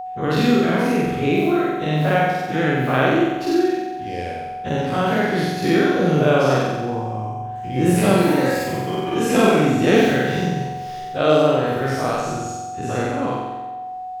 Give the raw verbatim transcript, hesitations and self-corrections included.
Number two, everyone's getting paid for it. In fact, they're invited to it. Yeah. And contractors too. And I was like, whoa. This company this company's different. That was one of my first thoughts is, is like, oh,